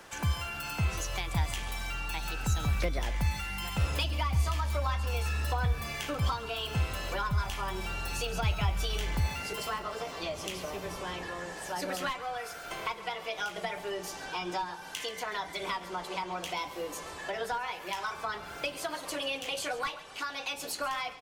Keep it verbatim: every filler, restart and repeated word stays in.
This is fantastic. I hate it so much. Good job. Thank you guys so much for watching this fun food pong game. We all had a lot of fun. Seems like uh, Team Super Swag, what was it? Yeah, Super, Super Swag Rollers. Swag Super Rollers. Swag Rollers had the benefit of the better foods, and uh, Team Turn Up didn't have as much. We had more of the bad foods. But it was all right. We had a lot of fun. Thank you so much for tuning in. Make sure to like, comment, and subscribe.